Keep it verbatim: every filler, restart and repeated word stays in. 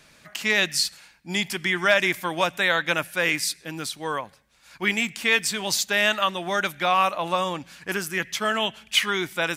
Kids need to be ready for what they are going to face in this world. We need kids who will stand on the Word of God alone. It is the eternal truth that is